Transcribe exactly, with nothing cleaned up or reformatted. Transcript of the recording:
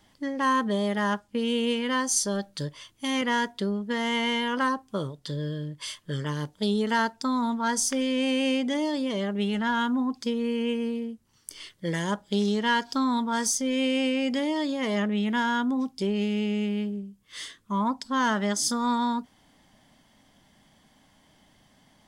La bella fille saute, elle a ouvert la porte, elle a pris la t'embrasser, derrière lui l'a montée. L'a pris la t'embrasser, derrière lui l'a montée. En traversant